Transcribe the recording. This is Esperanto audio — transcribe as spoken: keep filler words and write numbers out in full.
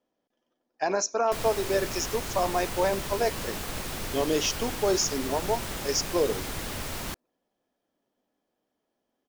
En Esperanto li verkis du famaj poem-kolektoj, nome Ŝtupoj sen nomo kaj Esploroj.